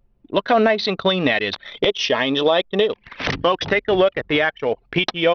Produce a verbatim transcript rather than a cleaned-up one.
Look how nice and clean that is. It shines like new. Folks, take a look at the actual P T O